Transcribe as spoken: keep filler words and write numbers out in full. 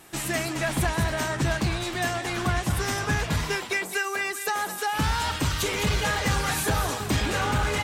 생각 사라져 이별이 왔음을 느낄 수 있었어. 기다려왔어 너의